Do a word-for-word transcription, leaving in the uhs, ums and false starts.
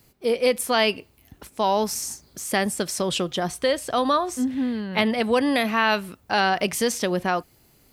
it, it's like false sense of social justice almost. Mm-hmm. And it wouldn't have uh, existed without